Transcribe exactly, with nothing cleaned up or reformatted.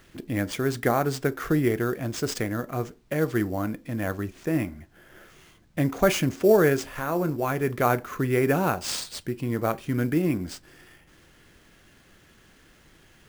The answer is God is the creator and sustainer of everyone and everything. And question four is, how and why did God create us? Speaking about human beings.